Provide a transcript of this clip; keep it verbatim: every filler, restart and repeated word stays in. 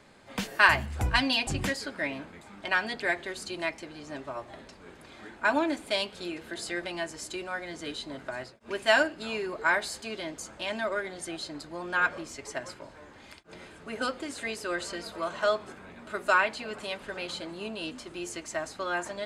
Hi, I'm Nancy Crystal Green, and I'm the Director of Student Activities and Involvement. I want to thank you for serving as a student organization advisor. Without you, our students and their organizations will not be successful. We hope these resources will help provide you with the information you need to be successful as an